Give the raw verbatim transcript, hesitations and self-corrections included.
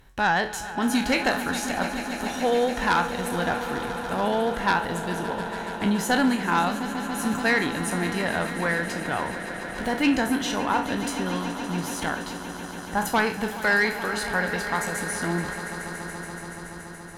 But once you take that first step, the whole path is lit up for you. The whole path is visible. And you suddenly have some clarity and some idea of where to go. But that thing doesn't show up until you start. That's why the very first part of this process is so important.